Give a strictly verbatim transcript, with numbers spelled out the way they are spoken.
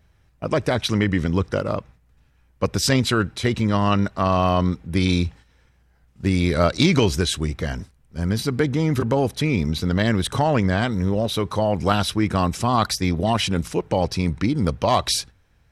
I'd like to actually maybe even look that up. But the Saints are taking on um, the the uh, Eagles this weekend. And this is a big game for both teams. And the man who's calling that and who also called last week on Fox the Washington football team beating the Bucs